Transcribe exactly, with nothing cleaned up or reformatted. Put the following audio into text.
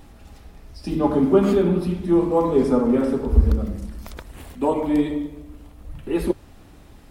sino que encuentren un sitio donde desarrollarse profesionalmente, donde eso